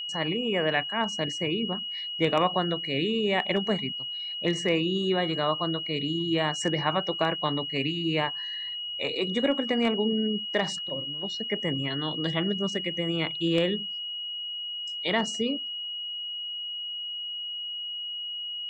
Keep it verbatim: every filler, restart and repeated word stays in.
salía de la casa, él se iba, llegaba cuando quería, era un perrito, él se iba, llegaba cuando quería, se dejaba tocar cuando quería. Eh, eh, yo creo que él tenía algún trastorno, no sé qué tenía, no, no, realmente no sé qué tenía, y él era así.